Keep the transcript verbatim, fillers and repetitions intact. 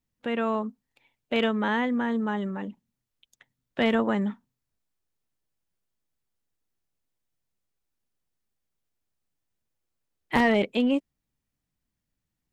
pero, pero mal, mal, mal, mal. Pero bueno, a ver, en